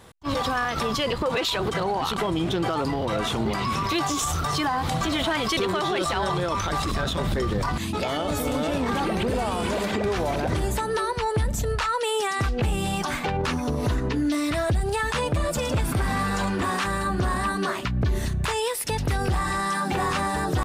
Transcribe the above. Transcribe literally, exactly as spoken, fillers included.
金志川，你这里会不会舍不得我？是光明正大的摸我的胸吗？就是基兰，金志川，你这里会不会想我？没有拍其他收费的。啊，你到底知道那个是由我来。 Please skip the line.